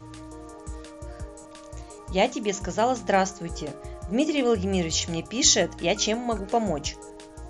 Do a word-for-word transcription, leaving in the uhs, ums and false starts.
Я тебе сказала здравствуйте. Дмитрий Владимирович мне пишет, я чем могу помочь?